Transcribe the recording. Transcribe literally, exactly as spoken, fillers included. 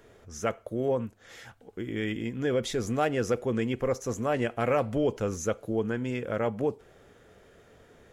закон, и, ну и вообще знание закона, и не просто знание, а работа с законами, работа